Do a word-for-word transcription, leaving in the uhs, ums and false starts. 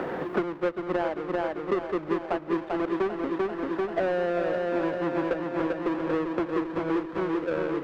Estamos a virar, virar, cerca de quatrocentos marcantes.